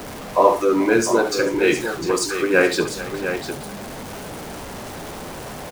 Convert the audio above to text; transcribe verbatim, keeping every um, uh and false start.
of the Misner technique was created.